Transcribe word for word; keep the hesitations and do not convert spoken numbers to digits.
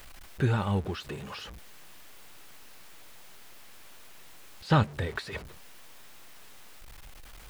Pyhä Augustinus. Saatteeksi.